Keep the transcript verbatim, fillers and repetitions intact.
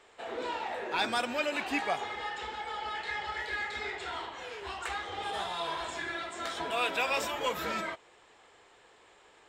Ay marmolo le keeper. No, Java so